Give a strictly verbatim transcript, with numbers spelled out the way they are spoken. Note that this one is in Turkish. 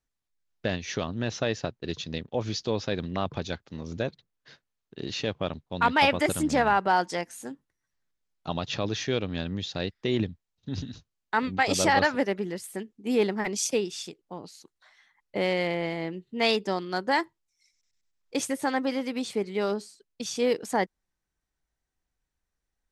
Ben şu an mesai saatleri içindeyim. Ofiste olsaydım ne yapacaktınız der. E, şey yaparım, konuyu Ama evdesin kapatırım yani. cevabı alacaksın. Ama çalışıyorum yani, müsait değilim. Bu Ama işe kadar ara basit. verebilirsin. Diyelim hani şey işi olsun. Ee, neydi onun adı? İşte sana belirli bir iş veriliyor. O işi sadece